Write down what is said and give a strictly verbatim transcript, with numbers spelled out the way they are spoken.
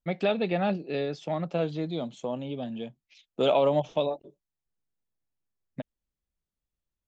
Yemeklerde genel e, soğanı tercih ediyorum. Soğan iyi bence. Böyle aroma falan.